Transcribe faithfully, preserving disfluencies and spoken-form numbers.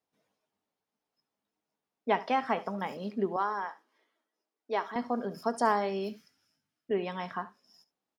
อยากแก้ไขตรงไหน หรือว่า อยากให้คนอื่นเข้าใจ หรือยังไงคะ?